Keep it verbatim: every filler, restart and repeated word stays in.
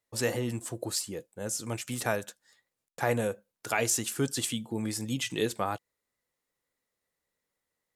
sehr heldenfokussiert. Ne? Es, man spielt halt keine dreißig, vierzig Figuren, wie es in Legion ist. Man hat